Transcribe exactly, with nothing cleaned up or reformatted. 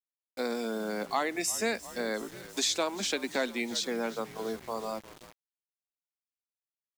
e, ailesi e, dışlanmış radikal dini şeylerden dolayı falan abi.